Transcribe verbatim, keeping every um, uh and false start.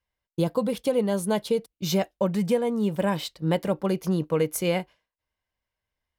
Jako by chtěli naznačit, že oddělení vražd metropolitní policie